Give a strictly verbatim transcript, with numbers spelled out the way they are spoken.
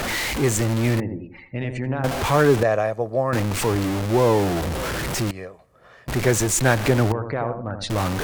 is in unity. And if you're not part of that, I have a warning for you. Woe to you. Because it's not going to work out much longer.